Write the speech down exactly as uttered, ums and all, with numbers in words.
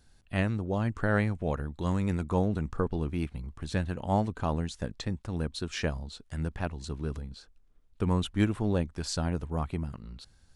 and the wide prairie of water, glowing in the gold and purple of evening, presented all the colors that tint the lips of shells and the petals of lilies. The most beautiful lake this side of the Rocky Mountains.